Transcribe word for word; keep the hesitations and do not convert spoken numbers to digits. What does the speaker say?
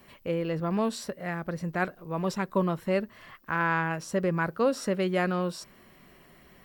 eh, les vamos a presentar, vamos a conocer a Sebe Marcos. Sebe ya nos